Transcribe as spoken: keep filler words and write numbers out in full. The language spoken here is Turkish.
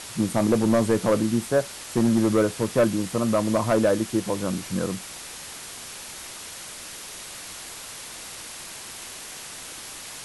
bir insan bile bundan zevk alabildiyse senin gibi böyle sosyal bir insanın ben bundan hayli hayli keyif alacağını düşünüyorum.